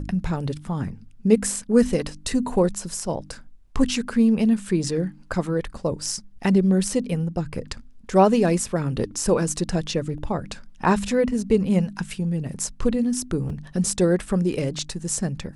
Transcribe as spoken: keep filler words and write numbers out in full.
and pound it fine. Mix with it two quarts of salt. Put your cream in a freezer, cover it close, and immerse it in the bucket. Draw the ice round it so as to touch every part. After it has been in a few minutes, put in a spoon and stir it from the edge to the center.